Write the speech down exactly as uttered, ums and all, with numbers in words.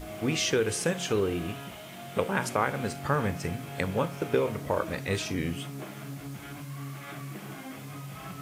we should essentially, the last item is permitting, and once the building department issues